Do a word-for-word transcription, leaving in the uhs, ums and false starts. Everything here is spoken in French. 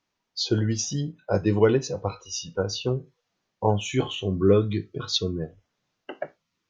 Celui-ci a dévoilé sa participation en sur son blog personnel.